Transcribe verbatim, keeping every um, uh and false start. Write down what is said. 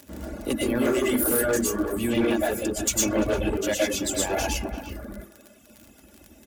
It merely refers to a viewing method to determine whether an objection is rational.